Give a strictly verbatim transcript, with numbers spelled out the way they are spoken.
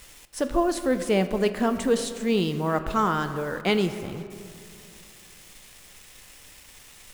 Suppose, for example, they come to a stream or a pond or anything.